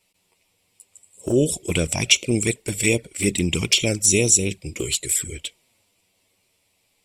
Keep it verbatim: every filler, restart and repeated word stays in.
Hoch- oder Weitsprung-Wettbewerb wird in Deutschland sehr selten durchgeführt.